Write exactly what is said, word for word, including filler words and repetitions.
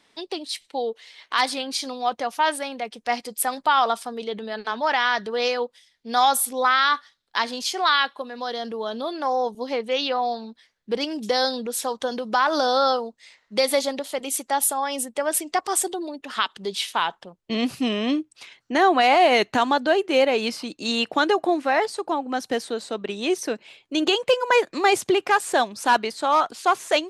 Ontem, tipo, a gente num hotel fazenda aqui perto de São Paulo, a família do meu namorado, eu, nós lá, a gente lá comemorando o Ano Novo, o Réveillon, brindando, soltando balão, desejando felicitações. Então, assim, tá passando muito rápido, de fato. Uhum. Não, é, tá uma doideira isso. E, e quando eu converso com algumas pessoas sobre isso, ninguém tem uma, uma explicação, sabe? Só, só sente